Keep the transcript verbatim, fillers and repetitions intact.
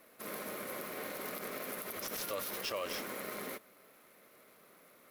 Start to charge.